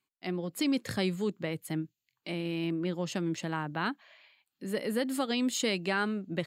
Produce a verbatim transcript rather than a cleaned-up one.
הם רוצים התחייבות בעצם מראש הממשלה הבא. זה, זה דברים שגם